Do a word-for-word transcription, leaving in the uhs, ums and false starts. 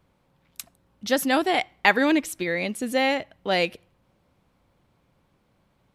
just know that everyone experiences it. Like,